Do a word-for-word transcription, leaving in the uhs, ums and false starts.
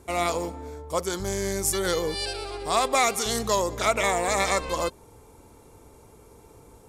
ara o kọ́ ti mí síre o ọba tí ń kọ́ kádàrá kọ́.